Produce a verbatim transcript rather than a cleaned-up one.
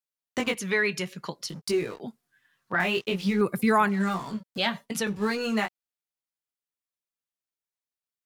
think it's very difficult to do, right? If you, if you're on your own. Yeah. And so bringing that